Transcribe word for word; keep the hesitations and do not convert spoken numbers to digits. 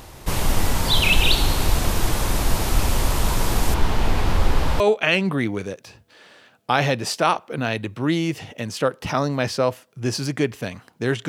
So angry with it. I had to stop and I had to breathe and start telling myself, this is a good thing. There's